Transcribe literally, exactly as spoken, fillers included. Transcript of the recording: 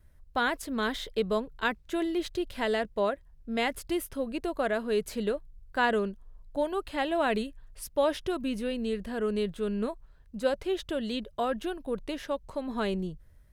পাঁচ মাস এবং আটচল্লিশটি খেলার পর ম্যাচটি স্থগিত করা হয়েছিল, কারণ কোনও খেলোয়াড়ই স্পষ্ট বিজয়ী নির্ধারণের জন্য যথেষ্ট লিড অর্জন করতে সক্ষম হয়নি।